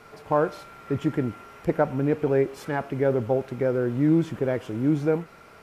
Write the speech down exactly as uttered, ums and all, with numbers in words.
parts that you can pick up, manipulate, snap together, bolt together, use. You could actually use them.